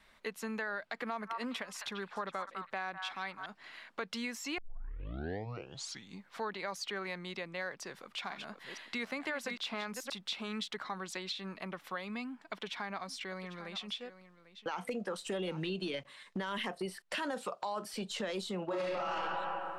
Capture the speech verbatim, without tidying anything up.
it's in their economic interest to report about a bad China. But do you see for the Australian media narrative of China? Do you think there's a chance to change the conversation and the framing of the China-Australian relationship? I think the Australian media now have this kind of odd situation where